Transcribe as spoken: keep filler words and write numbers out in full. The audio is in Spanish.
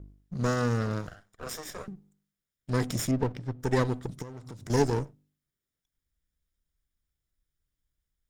más, ¿cómo se dice? Más exquisitas, que podríamos comprarlos completos.